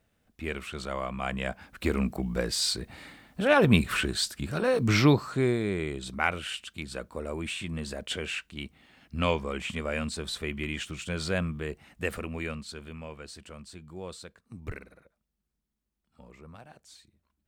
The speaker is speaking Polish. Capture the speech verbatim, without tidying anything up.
Pierwsze załamania w kierunku Bessy. Żal mi ich wszystkich, ale brzuchy, zmarszczki, zakolałysiny, zaczeszki, nowe, olśniewające w swej bieli sztuczne zęby, deformujące wymowę syczących głosek. Brr. Może ma rację.